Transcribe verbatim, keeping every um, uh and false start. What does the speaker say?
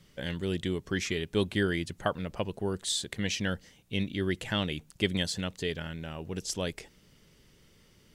and really do appreciate it. Bill Geary, Department of Public Works Commissioner in Erie County, giving us an update on uh, what it's like